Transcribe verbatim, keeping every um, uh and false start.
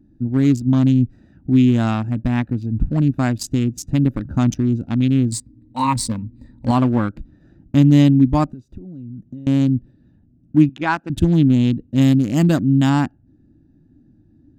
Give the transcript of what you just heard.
raise money. We uh, had backers in twenty-five states, ten different countries. I mean, it is awesome. A lot of work. And then we bought this tooling, and we got the tooling made, and it ended up not